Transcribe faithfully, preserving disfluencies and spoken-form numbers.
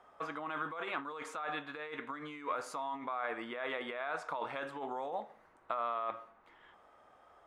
How's it going, everybody? I'm really excited today to bring you a song by the Yeah Yeah Yeahs called Heads Will Roll. Uh,